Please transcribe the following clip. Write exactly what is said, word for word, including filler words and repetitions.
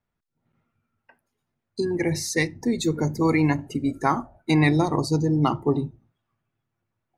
In grassetto i giocatori in attività e nella rosa del Napoli.